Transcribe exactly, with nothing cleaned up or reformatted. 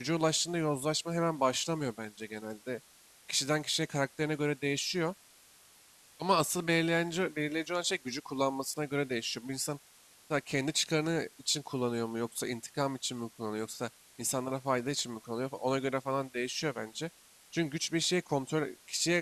güce ulaştığında yozlaşma hemen başlamıyor bence genelde. Kişiden kişiye karakterine göre değişiyor. Ama asıl belirleyici, belirleyici olan şey gücü kullanmasına göre değişiyor. Bu insan mesela kendi çıkarını için kullanıyor mu yoksa intikam için mi kullanıyor yoksa insanlara fayda için mi kullanıyor, ona göre falan değişiyor bence. Çünkü güç bir şeyi kontrol, kişiye